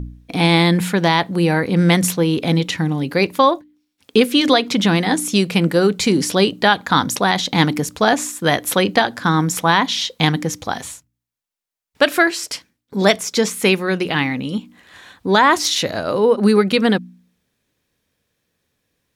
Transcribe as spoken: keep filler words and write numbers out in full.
And for that, we are immensely and eternally grateful. If you'd like to join us, you can go to slate.com slash amicus plus. That's slate.com slash amicus plus. But first, let's just savor the irony. Last show, we were given a